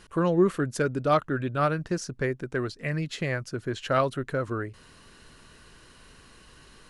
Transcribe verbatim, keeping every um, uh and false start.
Colonel Rufford said the doctor did not anticipate that there was any chance of his child's recovery.